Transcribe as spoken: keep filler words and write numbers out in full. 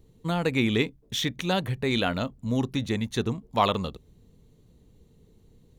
കർണാടകയിലെ ഷിഡ്ലഘട്ടയിലാണ് മൂർത്തി ജനിച്ചതും വളർന്നതും.